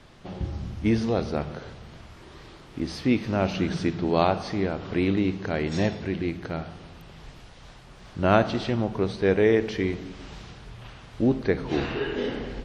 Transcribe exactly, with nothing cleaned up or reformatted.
izlazak iz svih naših situacija, prilika i neprilika, naći ćemo kroz te reči utehu